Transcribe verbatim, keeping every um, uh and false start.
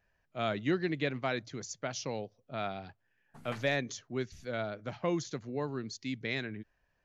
uh, you're going to get invited to a special uh, event with uh, the host of War Room, Steve Bannon, who